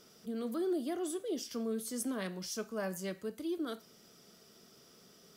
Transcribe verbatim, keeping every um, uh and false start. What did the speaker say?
Новини. Я розумію, що ми усі знаємо, що Клавдія Петрівна